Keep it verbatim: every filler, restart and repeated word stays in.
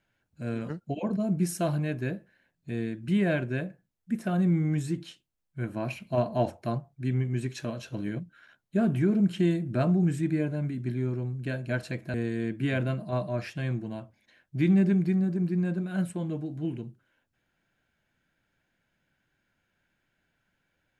Hı Ee, hı. Orada bir sahnede e, bir yerde bir tane müzik var a- alttan bir mü- müzik çal- çalıyor. Ya diyorum ki ben bu müziği bir yerden bir biliyorum. Ger- gerçekten e, bir yerden a- aşinayım buna. Dinledim dinledim dinledim en sonunda bu buldum.